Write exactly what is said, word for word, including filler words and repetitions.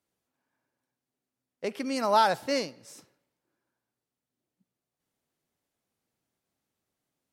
It can mean a lot of things.